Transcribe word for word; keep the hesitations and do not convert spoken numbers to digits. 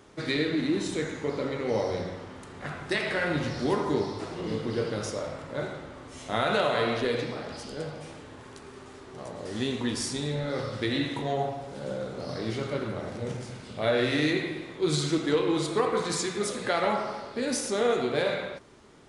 dele, isso é que contamina o homem. Até carne de porco, não podia pensar, né? Ah não, aí já é demais, né? Não, linguicinha, bacon, é, não, aí já está demais, né? Aí os judeus, os próprios discípulos ficaram pensando, né?